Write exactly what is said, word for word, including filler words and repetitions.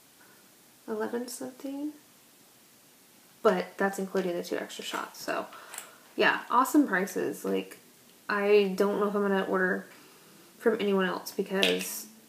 eleven something, but that's including the two extra shots. So yeah, awesome prices. Like, I don't know if I'm gonna order from anyone else because